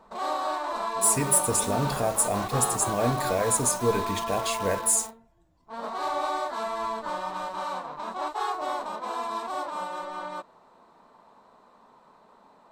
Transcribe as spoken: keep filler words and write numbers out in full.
Sitz des Landratsamtes des neuen Kreises wurde die Stadt Schwedt.